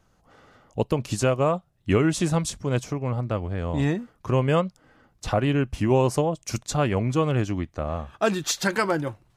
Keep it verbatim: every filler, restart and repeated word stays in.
어떤 기자가 열 시 삼십 분에 출근을 한다고 해요. 예? 그러면 자리를 비워서 주차 영전을 해주고 있다. 아니 잠깐만요.